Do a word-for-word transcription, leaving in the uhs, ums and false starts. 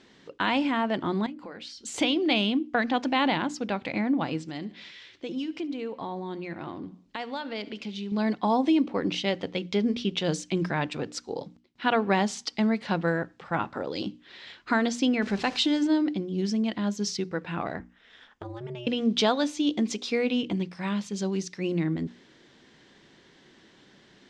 I have an online course, same name, Burnt Out to Badass with Doctor Erin Wiseman, that you can do all on your own. I love it because you learn all the important shit that they didn't teach us in graduate school. How to rest and recover properly, harnessing your perfectionism and using it as a superpower, eliminating jealousy, insecurity, and the grass is always greener.